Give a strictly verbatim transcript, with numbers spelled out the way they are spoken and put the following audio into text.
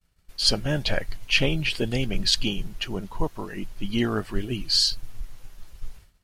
Symantec changed the naming scheme to incorporate the year of release.